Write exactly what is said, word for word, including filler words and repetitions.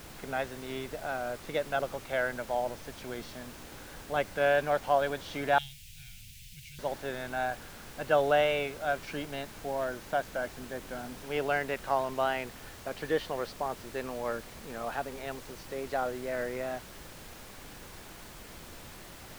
recognize the need uh, to get medical care in volatile situations, like the North Hollywood shootout, which resulted in a, a delay of treatment for suspects and victims. We learned at Columbine that traditional responses didn't work, you know, having ambulances stage out of the area.